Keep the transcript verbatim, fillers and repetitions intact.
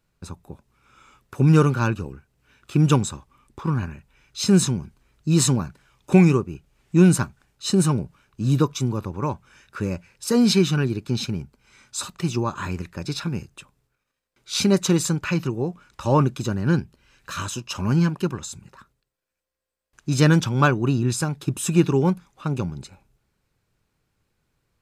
섰고 봄, 여름, 가을, 겨울 김종서, 푸른하늘, 신승훈, 이승환, 공유로비, 윤상, 신성우, 이덕진과 더불어 그의 센세이션을 일으킨 신인 서태지와 아이들까지 참여했죠. 신해철이 쓴 타이틀곡 더 늦기 전에는 가수 전원이 함께 불렀습니다. 이제는 정말 우리 일상 깊숙이 들어온 환경 문제.